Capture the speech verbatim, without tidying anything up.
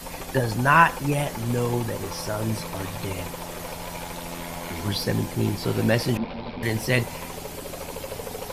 does not yet know that his sons are dead. Verse seventeen, so the messenger and said,